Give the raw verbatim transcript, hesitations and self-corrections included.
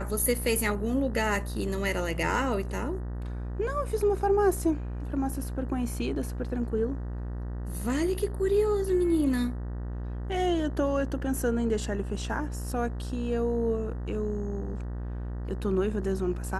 Você fez em algum lugar que não era legal e tal? Não, eu fiz uma farmácia. Uma farmácia super conhecida, super tranquilo. Vale, que curioso, menina. É, eu tô, eu tô pensando em deixar ele fechar, só que eu... Eu... Eu tô noiva desde o ano passado.